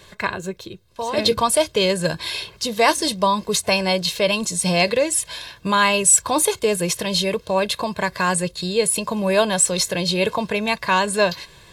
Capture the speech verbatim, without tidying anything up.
casa aqui. Pode, certo? Com certeza. Diversos bancos têm, né, diferentes regras, mas com certeza estrangeiro pode comprar casa aqui, assim como eu, né, sou estrangeiro, comprei minha casa